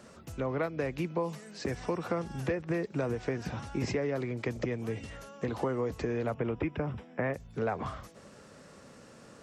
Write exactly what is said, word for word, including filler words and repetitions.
Los grandes equipos se forjan desde la defensa. Y si hay alguien que entiende el juego este de la pelotita, es Lama.